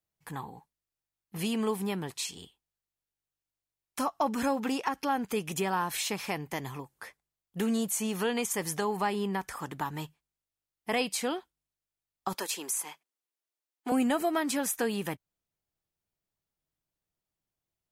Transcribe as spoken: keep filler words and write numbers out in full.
knou. Výmluvně mlčí. To obhroublý Atlantik dělá všechen ten hluk. Dunící vlny se vzdouvají nad chodbami. Rachel? Otočím se. Můj novomanžel stojí ve